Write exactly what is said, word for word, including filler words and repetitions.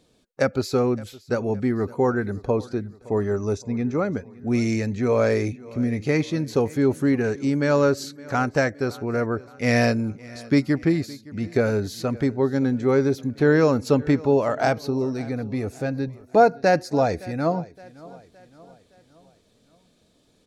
episodes that will be recorded and posted for your listening enjoyment. We enjoy communication, so feel free to email us, contact us, whatever, and speak your piece, because some people are going to enjoy this material and some people are absolutely going to be offended. But that's life, you know?